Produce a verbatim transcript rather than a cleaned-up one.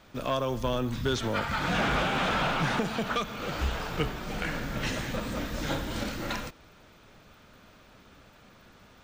Otto von Bismarck.